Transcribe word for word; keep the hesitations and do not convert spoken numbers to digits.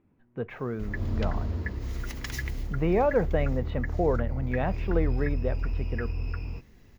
the true God. The other thing that's important when you actually read that particular